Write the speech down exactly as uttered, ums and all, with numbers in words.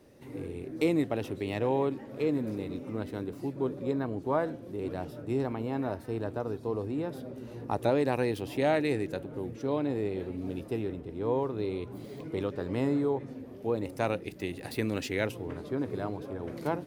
eh, en el Palacio Peñarol, en el, en el Club Nacional de Fútbol y en la Mutual, de las diez de la mañana a las seis de la tarde todos los días, a través de las redes sociales, de Tatu Producciones, del Ministerio del Interior, de Pelota al Medio. Pueden estar este, haciéndonos llegar sus donaciones, que la vamos a ir a buscar.